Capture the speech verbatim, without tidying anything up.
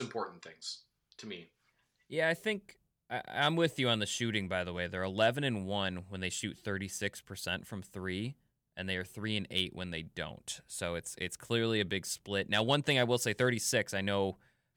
important things to me. Yeah, I think I, I'm with you on the shooting, by the way. They're eleven and one when they shoot thirty-six percent from three, and they are three and eight when they don't. So it's it's clearly a big split. Now, one thing I will say, thirty-six, I know